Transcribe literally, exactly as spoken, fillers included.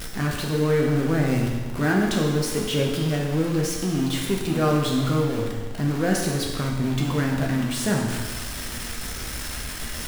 After the lawyer went away, Grandma told us that Jakey had willed us each fifty dollars in gold and the rest of his property to Grandpa and herself.